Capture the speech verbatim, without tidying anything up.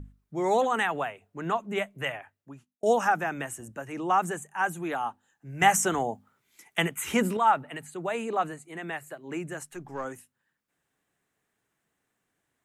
We're all on our way. We're not yet there. We all have our messes, but he loves us as we are, mess and all. And it's his love, and it's the way he loves us in a mess that leads us to growth